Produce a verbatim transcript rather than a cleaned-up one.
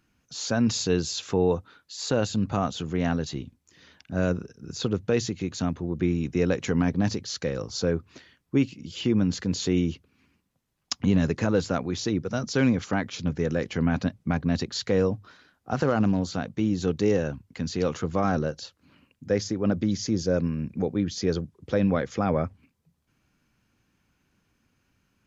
senses for certain parts of reality. Uh, the sort of basic example would be the electromagnetic scale. So we humans can see, you know, the colors that we see, but that's only a fraction of the electromagnetic scale. Other animals like bees or deer can see ultraviolet. They see, when a bee sees um, what we see as a plain white flower,